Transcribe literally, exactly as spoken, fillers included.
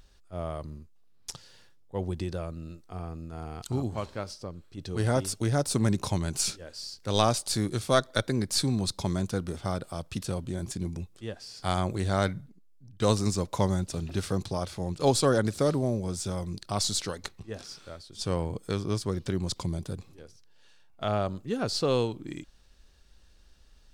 um, what we did on on uh, our podcast on P two O P. We had we had so many comments. Yes, the last two. In fact, I think the two most commented we've had are Peter Obi and Tinubu. Yes, um, we had dozens of comments on different platforms. Oh, sorry, and the third one was um, ASUU strike. Yes, ASUU. So those were the three most commented. Yes, um, yeah. So.